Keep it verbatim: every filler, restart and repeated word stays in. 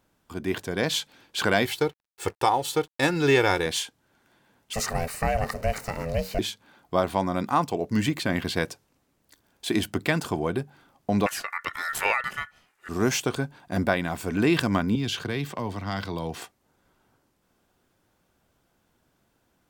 Gedichteres, schrijfster, vertaalster en lerares. Ze schrijft vele gedichten en liedjes, waarvan er een aantal op muziek zijn gezet. Ze is bekend geworden omdat ze op een eenvoudige, rustige en bijna verlegen manier schreef over haar geloof.